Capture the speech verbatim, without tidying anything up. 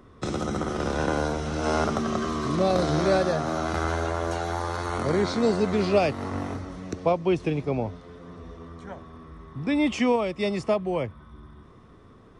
На глядя, решил забежать по-быстренькому. Че? Да ничего, это я не с тобой.